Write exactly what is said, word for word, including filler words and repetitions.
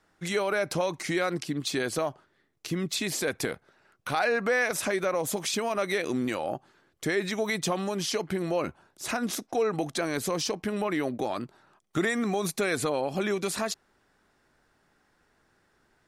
육 개월에 더 귀한 김치에서 김치 세트, 갈배 사이다로 속 시원하게 음료, 돼지고기 전문 쇼핑몰 산수골 목장에서 쇼핑몰 이용권, 그린 몬스터에서 헐리우드 사십